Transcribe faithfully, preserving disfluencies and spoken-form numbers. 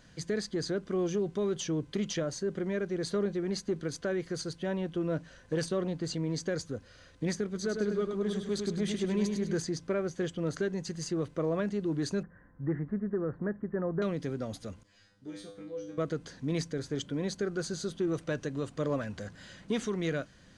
Министерският съвет продължил повече от три часа. Премиерът и ресорните министри представиха състоянието на ресорните си министерства. Министър-председателят Бойко Борисов поиска бившите министри да се изправят срещу наследниците си в парламента и да обяснят дефицитите в сметките на отделните ведомства. Борисов предложи дебатът министър срещу министър да се състои в петък в парламента. Информира